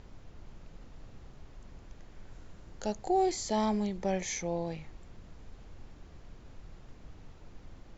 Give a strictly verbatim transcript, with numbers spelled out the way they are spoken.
какой самый большой